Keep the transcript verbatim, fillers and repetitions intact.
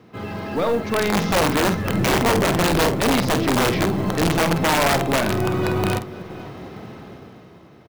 Well-trained soldiers able to handle any situation in some far-off land.